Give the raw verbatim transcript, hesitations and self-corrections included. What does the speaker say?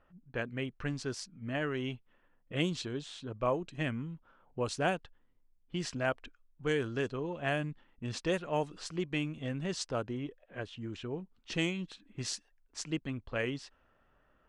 that made Princess Mary anxious about him was that he slept very little and, instead of sleeping in his study as usual, changed his sleeping place